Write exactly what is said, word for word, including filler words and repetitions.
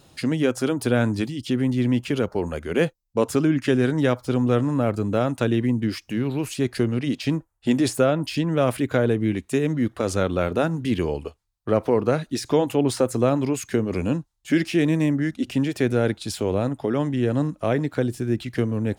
Şimdi Yatırım Trendleri iki bin yirmi iki raporuna göre batılı ülkelerin yaptırımlarının ardından talebin düştüğü Rusya kömürü için Hindistan, Çin ve Afrika ile birlikte en büyük pazarlardan biri oldu. Raporda iskontolu satılan Rus kömürünün Türkiye'nin en büyük ikinci tedarikçisi olan Kolombiya'nın aynı kalitedeki kömürüne